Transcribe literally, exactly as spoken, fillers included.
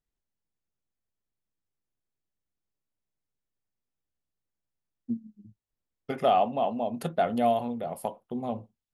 Tức là ổng ổng ổng thích đạo nho hơn đạo Phật đúng không?